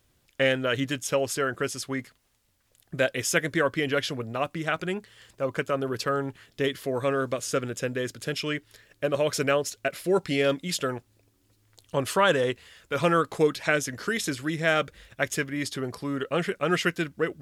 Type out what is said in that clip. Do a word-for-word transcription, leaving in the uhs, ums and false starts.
And uh, he did tell Sarah and Chris this week that a second P R P injection would not be happening. That would cut down the return date for Hunter about seven to ten days potentially. And the Hawks announced at four p.m. Eastern on Friday that Hunter, quote, has increased his rehab activities to include unrestricted